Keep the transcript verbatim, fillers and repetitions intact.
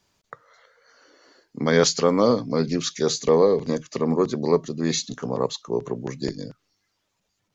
Моя страна, Мальдивские Острова, в некотором роде была предвестником арабского пробуждения.